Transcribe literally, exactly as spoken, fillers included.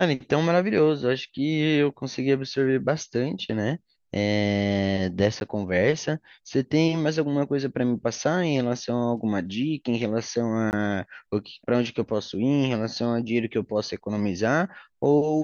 Ah, então maravilhoso. Acho que eu consegui absorver bastante, né? eh, dessa conversa. Você tem mais alguma coisa para me passar em relação a alguma dica, em relação a para onde que eu posso ir, em relação a dinheiro que eu posso economizar? Ou